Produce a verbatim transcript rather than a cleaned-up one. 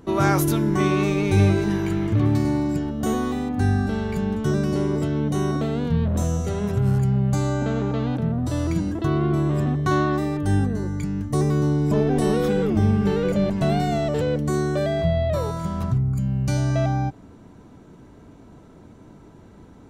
Last of me.